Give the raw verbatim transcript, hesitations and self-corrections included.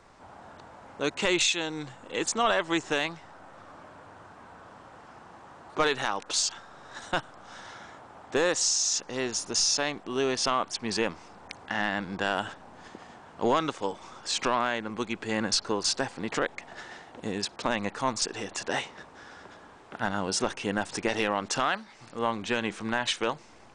Location, it's not everything, but it helps. This is the Saint Louis Arts Museum, and uh, a wonderful stride and boogie pianist called Stephanie Trick is playing a concert here today. And I was lucky enough to get here on time, a long journey from Nashville.